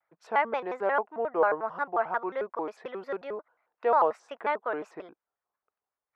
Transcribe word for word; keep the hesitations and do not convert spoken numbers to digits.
তাৰ মেনেজাৰক মোৰ দৰমহা বঢ়াবলৈ কৈছিলোঁ যদিও তেওঁ অস্বীকাৰ কৰিছিল।